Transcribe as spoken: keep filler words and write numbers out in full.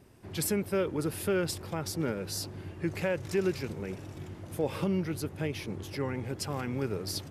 Jacintha was a first-class nurse who cared diligently for hundreds of patients during her time with us.